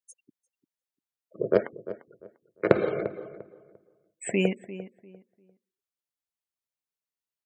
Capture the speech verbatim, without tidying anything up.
फिर